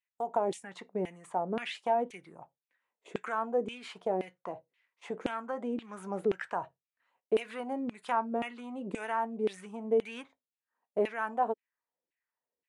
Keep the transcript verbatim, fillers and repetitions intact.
O karşısına çıkmayan insanlar şikayet ediyor. Şükranda değil şikayette. Şükranda değil mızmızlıkta. Evrenin mükemmelliğini gören bir zihinde değil, evrende